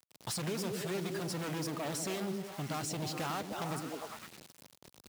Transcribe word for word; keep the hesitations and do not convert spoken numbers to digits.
Aus der Lösung für, wie könnte so eine Lösung aussehen? Und da es sie nicht gab, haben wir